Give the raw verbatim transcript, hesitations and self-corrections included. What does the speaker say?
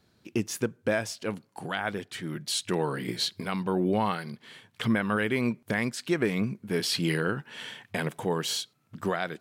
It's the best of gratitude stories. Number one, commemorating Thanksgiving this year, and of course, gratitude